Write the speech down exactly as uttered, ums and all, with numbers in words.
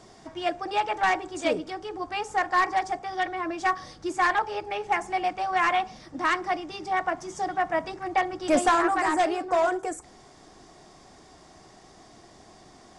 PL Punia के द्वारा भी की जाएगी, क्योंकि भूपेश सरकार जो है छत्तीसगढ़ में हमेशा किसानों के हित में ही फैसले लेते हुए आ रहे। धान खरीदी जो है पच्चीस सौ रुपए प्रति क्विंटल में की गई। किसानों के जरिए कौन किस